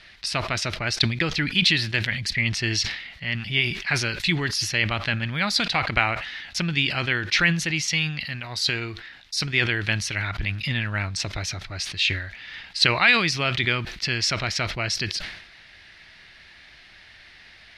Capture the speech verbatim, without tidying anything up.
South by Southwest, and we go through each of the different experiences, and he has a few words to say about them. And we also talk about some of the other trends that he's seeing and also some of the other events that are happening in and around South by Southwest this year. So I always love to go to South by Southwest. It's